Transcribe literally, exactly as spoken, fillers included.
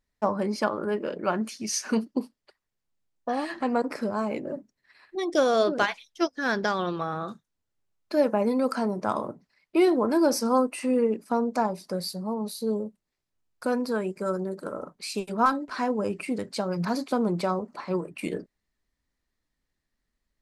小很小的那个软体生物，哦，还蛮可爱的。那个对白天就看得到了吗？对，白天就看得到了。因为我那个时候去 Fun Dive 的时候是跟着一个那个喜欢拍微距的教练，他是专门教拍微距的。